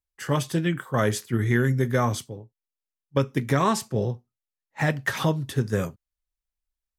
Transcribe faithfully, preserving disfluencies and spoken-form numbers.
trusted in Christ through hearing the gospel, but the gospel had come to them.